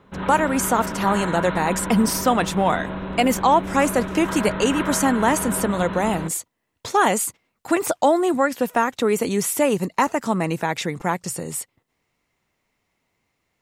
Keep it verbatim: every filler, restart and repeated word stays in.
buttery soft Italian leather bags, and so much more. And is all priced at fifty to eighty percent less than similar brands. Plus, Quince only works with factories that use safe and ethical manufacturing practices.